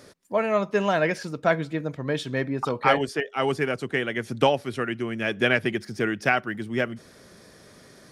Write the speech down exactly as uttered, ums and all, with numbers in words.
running on a thin line. I guess because the Packers gave them permission, maybe it's okay. I would say I would say that's okay. Like if the Dolphins started doing that, then I think it's considered tampering because we haven't